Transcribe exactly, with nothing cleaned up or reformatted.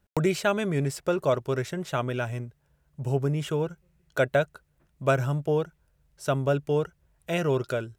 ओडीशा में municipal corporation शामिल आहिनि भोबनीशोर, कटक, बरहमपोर, संबलपोर ऐं रोरकल।